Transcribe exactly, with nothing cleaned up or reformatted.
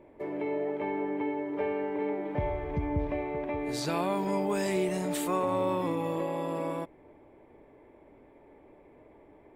is all we're waiting for.